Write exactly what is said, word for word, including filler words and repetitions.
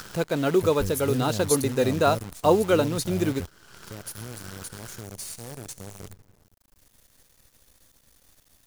ನಿರೋಧಕ ನಡುಗವಚಗಳು ನಾಶಗೊಂಡಿದ್ದರಿಂದ ಅವುಗಳನ್ನು ಹಿಂದಿರುಗಿ